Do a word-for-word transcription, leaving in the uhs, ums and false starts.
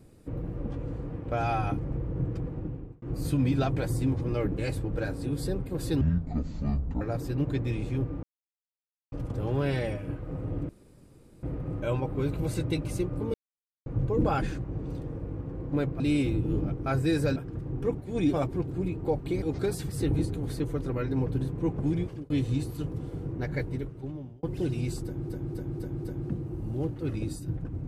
pra sumir lá pra cima, pro Nordeste, pro Brasil, sendo que você nunca foi pra lá, você nunca dirigiu. Então é é uma coisa que você tem que sempre começar por baixo. Mas ali, às vezes ali, procure, procure qualquer qualquer serviço que você for trabalhar de motorista, procure o registro na carteira como motorista, tá, tá, tá, tá. motorista.